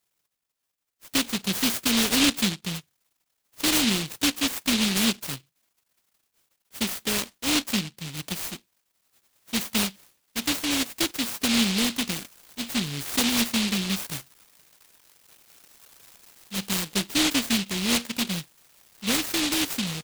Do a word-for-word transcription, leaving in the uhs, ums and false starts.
一つ年下のエリちゃんと、さらに一つ下のアイちゃん、そしてアイちゃんと私、そして私は一つ下の妹でいつも一緒に遊んでいました。またご近所さんということで、レーシングレースの